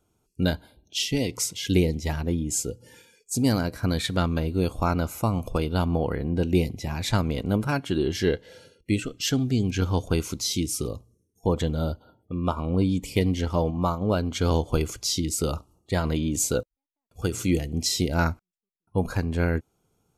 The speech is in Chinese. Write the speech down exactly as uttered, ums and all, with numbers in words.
那 cheeks 是脸颊的意思，字面来看呢是把玫瑰花呢放回到某人的脸颊上面，那么它指的是比如说生病之后恢复气色，或者呢忙了一天之后忙完之后恢复气色，这样的意思，恢复元气啊。我们看这儿